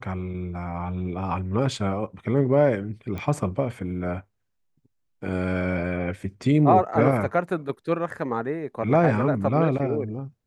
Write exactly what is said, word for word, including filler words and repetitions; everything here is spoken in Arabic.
على على على المناقشه، بكلمك بقى اللي حصل بقى في ال... آه، في التيم اه انا وبتاع. افتكرت الدكتور رخم عليك ولا لا يا حاجة، لا عم، طب لا ماشي لا قول. لا